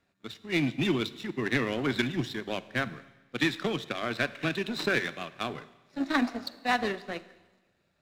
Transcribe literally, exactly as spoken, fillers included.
The screen's newest superhero is elusive off camera, but his co-stars had plenty to say about Howard. Sometimes his feathers, like,